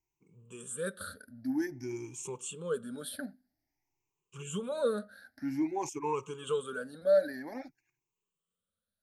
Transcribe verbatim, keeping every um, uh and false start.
des êtres doués de sentiments et d'émotions. Plus ou moins, hein, plus ou moins selon l'intelligence de l'animal et voilà.